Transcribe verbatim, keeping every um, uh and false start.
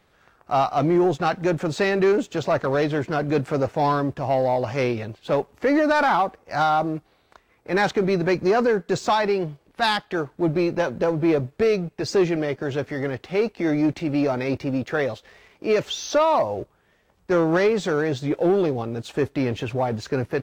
Uh, a mule's not good for the sand dunes, just like a razor's not good for the farm to haul all the hay in. So figure that out, um, and that's going to be the big, the other deciding factor would be that that would be a big decision makers if you're going to take your U T V on A T V trails. If so, the razor is the only one that's fifty inches wide that's going to fit